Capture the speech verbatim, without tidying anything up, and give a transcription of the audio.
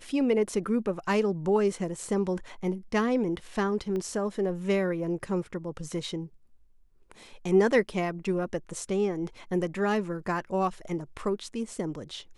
few minutes a group of idle boys had assembled, and Diamond found himself in a very uncomfortable position. Another cab drew up at the stand, and the driver got off and approached the assemblage.